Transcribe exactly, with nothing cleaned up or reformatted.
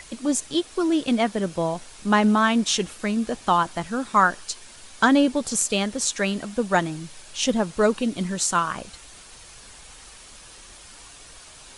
It was equally inevitable my mind should frame the thought that her heart, unable to stand the strain of the running, should have broken in her side.